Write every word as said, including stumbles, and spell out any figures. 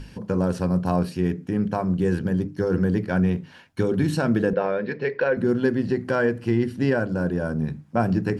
noktalar sana tavsiye ettiğim tam gezmelik, görmelik hani gördüysen bile daha önce tekrar görülebilecek gayet keyifli yerler yani. Bence tek